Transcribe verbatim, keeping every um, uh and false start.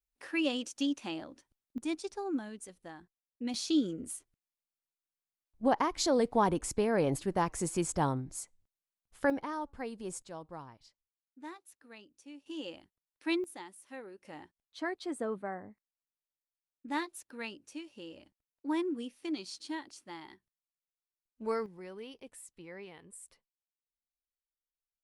Create detailed digital modes of the machines. We're actually quite experienced with Axis systems from our previous job, right? That's great to hear, Princess Haruka. Church is over. That's great to hear. When we finish church there. We're really experienced.